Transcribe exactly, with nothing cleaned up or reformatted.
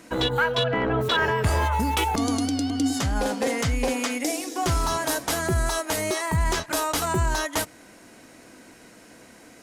A mulher não para não. Saber ir embora também é prova de